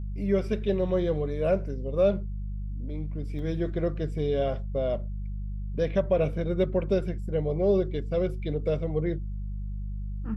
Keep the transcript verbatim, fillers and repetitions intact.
Y yo sé que no me voy a morir antes, ¿verdad? Inclusive yo creo que se hasta deja para hacer deportes extremos, ¿no? De que sabes que no te vas a morir.